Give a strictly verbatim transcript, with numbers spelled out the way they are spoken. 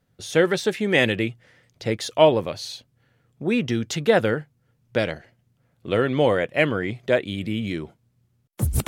The service of humanity takes all of us. We do together better. Learn more at emory dot e d u.